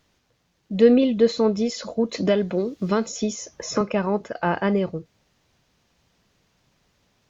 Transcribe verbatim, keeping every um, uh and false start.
deux mille deux cent dix route d'Albon, vingt-six, cent quarante à Anneyron